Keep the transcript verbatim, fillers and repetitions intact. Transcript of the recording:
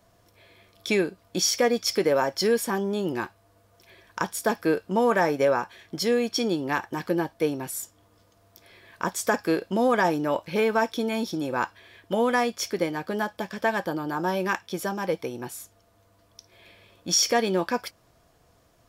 旧石狩地区ではじゅうさんにんが、熱田区毛来ではじゅういちにんが亡くなっています。熱田区毛来の平和記念碑には、毛来地区で亡くなった方々の名前が刻まれています。石狩の各